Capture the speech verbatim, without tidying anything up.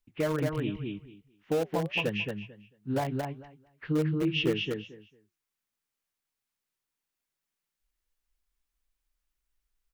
guarantee, full function, light, clean,